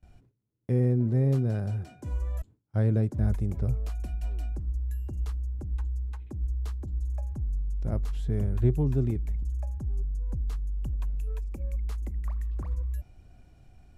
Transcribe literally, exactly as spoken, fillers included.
And then uh, highlight natin to. Tapos uh, ripple delete.